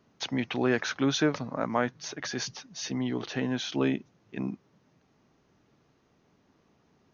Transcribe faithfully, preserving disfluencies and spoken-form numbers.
it's mutually exclusive. It might exist simultaneously in